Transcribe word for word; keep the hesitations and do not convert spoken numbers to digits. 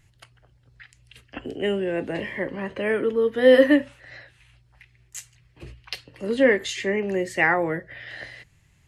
Oh god, that hurt my throat a little bit. Those are extremely sour.